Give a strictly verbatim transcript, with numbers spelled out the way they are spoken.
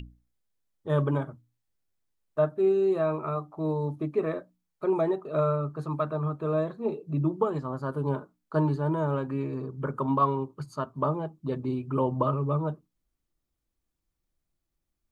Ya benar. Tapi yang aku pikir ya, kan banyak eh, kesempatan hotel layar sih di Dubai salah satunya. Kan di sana lagi berkembang pesat banget, jadi global banget.